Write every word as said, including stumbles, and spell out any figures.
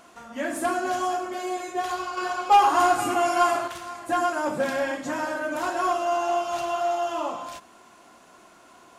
سلام میدم با حسرت طرف کربلا